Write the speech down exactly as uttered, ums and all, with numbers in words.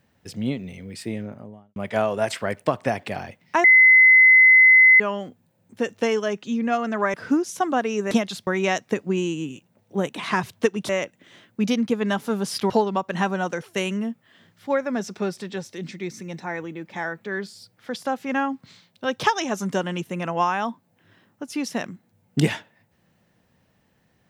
this mutiny. We see him a lot. I'm like, oh, that's right. Fuck that guy. I don't that they like, you know, in the right, who's somebody that can't just worry yet that we like have that we get. We didn't give enough of a story, pull them up and have another thing for them as opposed to just introducing entirely new characters for stuff, you know? Like, Kelly hasn't done anything in a while. Let's use him. Yeah.